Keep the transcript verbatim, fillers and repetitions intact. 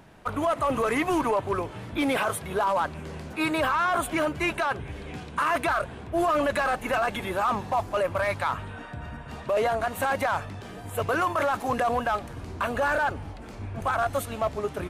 dua tahun dua ribu dua puluh ini harus dilawan. Ini harus dihentikan agar uang negara tidak lagi dirampok oleh mereka. Bayangkan saja, sebelum berlaku undang-undang anggaran empat ratus lima puluh triliun